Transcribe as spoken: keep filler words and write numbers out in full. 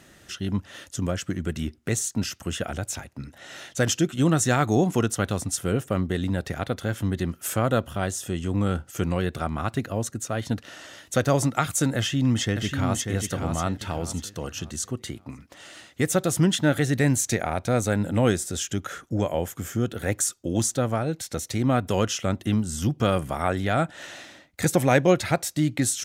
geschrieben, zum Beispiel über die besten Sprüche aller Zeiten. Sein Stück Jonas Jago wurde zweitausendzwölf beim Berliner Theatertreffen mit dem Förderpreis für junge, für neue Dramatik ausgezeichnet. zweitausendachtzehn erschien Michel Descartes' erster Roman Tausend deutsche Diskotheken. Jetzt hat das Münchner Residenztheater sein neuestes Stück uraufgeführt, Rex Osterwald, das Thema Deutschland im Superwahljahr. Christoph Leibold hat die